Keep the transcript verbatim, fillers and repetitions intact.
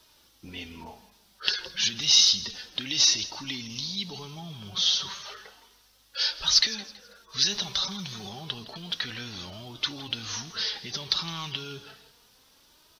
mes mots. Je décide de laisser couler librement mon souffle. Parce que vous êtes en train de vous rendre compte que le vent autour de vous est en train de